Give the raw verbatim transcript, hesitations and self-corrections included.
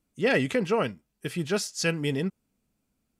Yeah, you can join. If you just send me an invite,